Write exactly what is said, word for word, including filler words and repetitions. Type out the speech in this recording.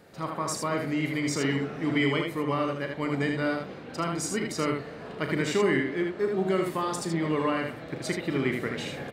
half past five in the evening, so you, you'll be awake for a while at that point, and then uh, time to sleep. So I can assure you, it, it will go fast and you'll arrive particularly fresh.